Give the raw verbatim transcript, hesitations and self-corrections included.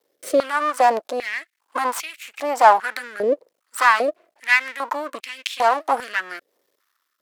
सिगां जानकिया मोनसे फुख्रि जावहोदोंमोन जाय रानडुगु बिथांखियाव बोहैलाङो।